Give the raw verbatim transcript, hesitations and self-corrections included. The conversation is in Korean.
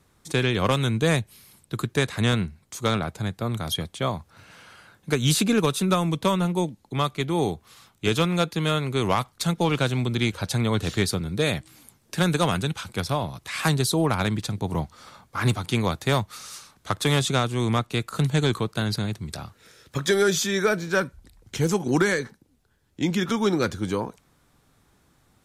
무대를 열었는데 또 그때 단연 두각을 나타냈던 가수였죠. 그러니까 이 시기를 거친 다음부터는 한국 음악계도 예전 같으면 그 락 창법을 가진 분들이 가창력을 대표했었는데 트렌드가 완전히 바뀌어서 다 이제 소울 알앤비 창법으로 많이 바뀐 것 같아요. 박정현 씨가 아주 음악계에 큰 획을 그었다는 생각이 듭니다. 박정현 씨가 진짜 계속 오래 인기를 끌고 있는 것 같아요. 그죠?